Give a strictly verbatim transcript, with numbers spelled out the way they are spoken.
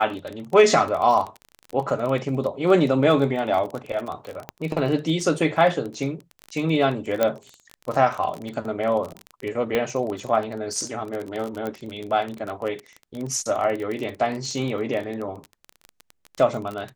里的，你不会想着啊、哦，我可能会听不懂，因为你都没有跟别人聊过天嘛，对吧？你可能是第一次最开始的经经历让你觉得不太好，你可能没有，比如说别人说五句话，你可能四句话没有没有没有听明白，你可能会因此而有一点担心，有一点那种叫什么呢？